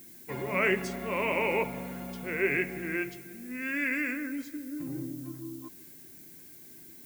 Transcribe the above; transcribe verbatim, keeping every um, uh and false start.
Right now, take it easy.